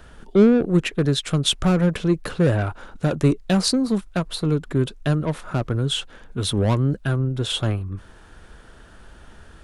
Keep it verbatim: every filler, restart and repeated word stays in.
or which it is transparently clear that the essence of absolute good and of happiness is one and the same.